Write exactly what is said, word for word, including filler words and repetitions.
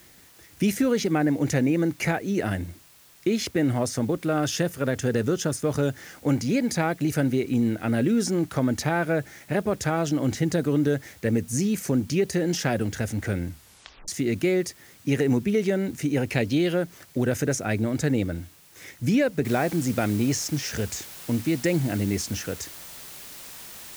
Wie führe ich in meinem Unternehmen K I ein? Ich bin Horst von Butler, Chefredakteur der Wirtschaftswoche, und jeden Tag liefern wir Ihnen Analysen, Kommentare, Reportagen und Hintergründe, damit Sie fundierte Entscheidungen treffen können. Für Ihr Geld, Ihre Immobilien, für Ihre Karriere oder für das eigene Unternehmen. Wir begleiten Sie beim nächsten Schritt und wir denken an den nächsten Schritt.